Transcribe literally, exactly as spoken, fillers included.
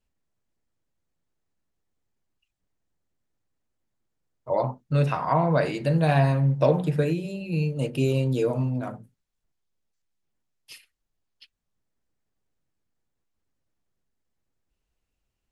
Ủa, nuôi thỏ vậy tính ra tốn chi phí này kia nhiều không Ngọc?